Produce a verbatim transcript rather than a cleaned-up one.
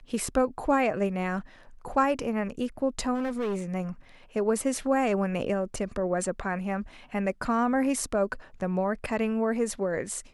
He spoke quietly now, quite in an equal tone of reasoning. It was his way when the ill temper was upon him, and the calmer he spoke, the more cutting were his words.